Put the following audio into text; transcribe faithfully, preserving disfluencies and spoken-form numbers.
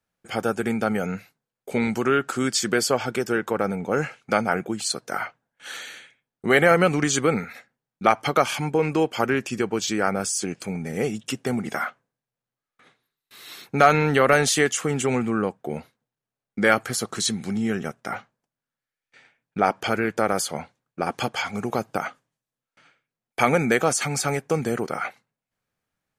받아들인다면 공부를 그 집에서 하게 될 거라는 걸 난 알고 있었다. 왜냐하면 우리 집은 라파가 한 번도 발을 디뎌보지 않았을 동네에 있기 때문이다. 난 열한 시에 초인종을 눌렀고 내 앞에서 그 집 문이 열렸다. 라파를 따라서 라파 방으로 갔다. 방은 내가 상상했던 대로다.